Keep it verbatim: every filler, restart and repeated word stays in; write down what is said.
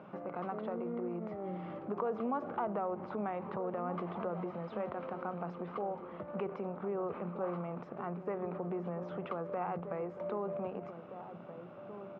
they can actually do it. Because most adults whom I told I wanted to do a business right after campus before getting real employment and saving for business, which was their advice, told me it